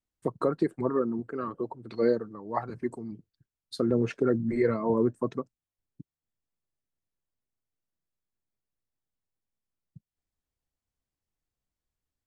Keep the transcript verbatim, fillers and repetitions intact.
فكرتي في مرة إن ممكن علاقتكم تتغير لو واحدة فيكم حصل لها مشكلة كبيرة أو غابت فترة؟